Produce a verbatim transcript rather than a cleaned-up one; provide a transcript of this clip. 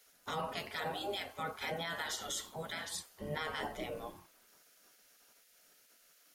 Aunque camine por cañadas oscuras, nada temo.